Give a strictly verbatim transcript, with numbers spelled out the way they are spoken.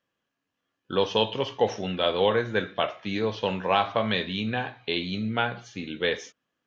Los otros cofundadores del partido son Rafa Medina e Inma Silvestre.